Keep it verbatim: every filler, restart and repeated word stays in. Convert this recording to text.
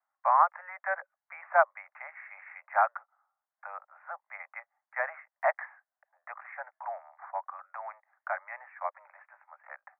پانٛژھ لیٖٹر پیٖسا پیٖٹے شیٖشہٕ جگ تہٕ زٕ پیٹہِ چیٚرِش اٮ۪کس ڈٮ۪کُریشن کرٛوم پھۄکہٕ ڈوٗنۍ کَر میٲنِس شاپنگ لسٹَس منٛز ایڈ۔